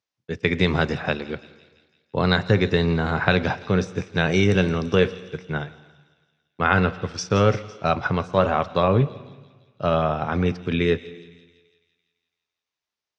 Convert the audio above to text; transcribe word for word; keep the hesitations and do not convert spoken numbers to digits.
بتقديم هذه الحلقة، وأنا أعتقد إنها حلقة حتكون استثنائية لأنه الضيف استثنائي. معانا بروفيسور محمد صالح عرطاوي، عميد كلية